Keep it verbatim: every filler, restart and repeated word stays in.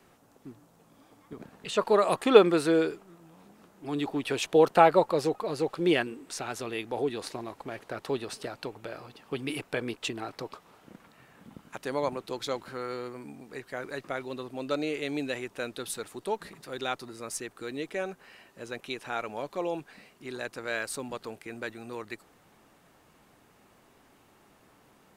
Jó. És akkor a különböző, mondjuk úgy, hogy sportágak, azok, azok milyen százalékban, hogy oszlanak meg? Tehát hogy osztjátok be, hogy, hogy mi éppen mit csináltok? Hát én magamról tudok csak egy pár gondolatot mondani. Én minden héten többször futok, itt ahogy látod ezen a szép környéken, ezen két-három alkalom, illetve szombatonként megyünk Nordic